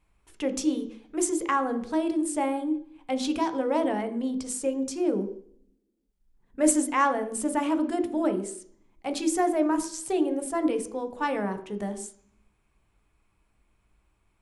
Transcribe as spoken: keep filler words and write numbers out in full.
After tea, Missus Allen played and sang, and she got Loretta and me to sing too. Missus Allen says I have a good voice, and she says I must sing in the Sunday school choir after this.